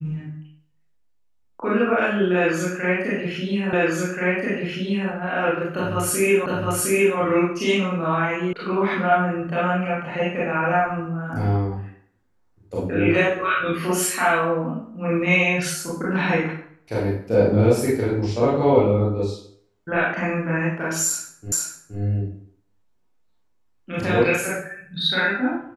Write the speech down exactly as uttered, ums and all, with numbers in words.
كل بقى الذكريات اللي فيها الذكريات اللي فيها بقى بالتفاصيل والتفاصيل والروتين والمواعيد، تروح بقى من تمانية لتحية العلم، اه. طب الجدول والفسحة والناس وكل حاجة. كانت مدرستك كانت مشتركة ولا بنات بس؟ لا، كان بنات بس. مم. انت هو مدرستك كانت مشتركة؟